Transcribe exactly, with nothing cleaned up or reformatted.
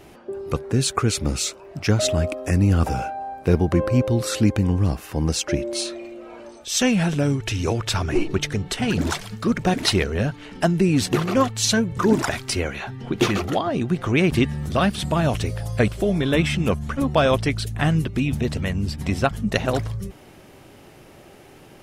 But this Christmas, just like any other, there will be people sleeping rough on the streets. Say hello to your tummy, which contains good bacteria and these not-so-good bacteria, which is why we created Life's Biotic, a formulation of probiotics and B vitamins designed to help